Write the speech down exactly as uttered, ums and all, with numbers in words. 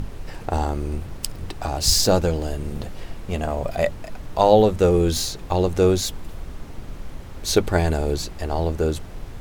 um, uh, Sutherland, you know, I, all of those, all of those sopranos and all of those